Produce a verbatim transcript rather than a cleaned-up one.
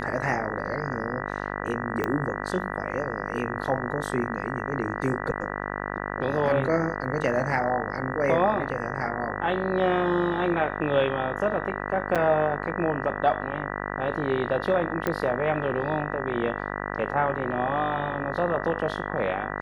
thể thao để em giữ vững sức khỏe và em không có suy nghĩ những cái điều tiêu cực. Đúng rồi. Anh có anh có chơi thể thao không? Anh của em có, có chơi thể thao không? Anh anh là người mà rất là thích các các môn vận động ấy. Đấy thì đợt trước anh cũng chia sẻ với em rồi đúng không? Tại vì thể thao thì nó nó rất là tốt cho sức khỏe.